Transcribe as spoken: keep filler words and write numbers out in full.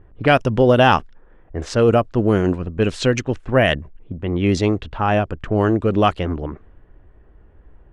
He got the bullet out and sewed up the wound with a bit of surgical thread he'd been using to tie up a torn good luck emblem.